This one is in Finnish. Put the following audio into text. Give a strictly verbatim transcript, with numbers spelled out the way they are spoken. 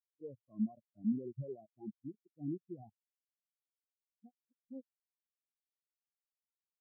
tuostaa Markkaa. Minulla oli sellainen, että nyt pitää nykyään